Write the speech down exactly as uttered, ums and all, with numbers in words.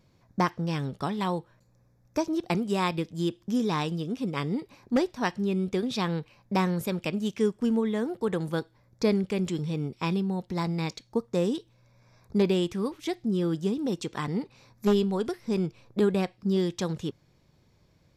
bạt ngàn cỏ lau. Các nhiếp ảnh gia được dịp ghi lại những hình ảnh mới thoạt nhìn tưởng rằng đang xem cảnh di cư quy mô lớn của động vật trên kênh truyền hình Animal Planet quốc tế. Nơi đây thu hút rất nhiều giới mê chụp ảnh vì mỗi bức hình đều đẹp như trong thiệp.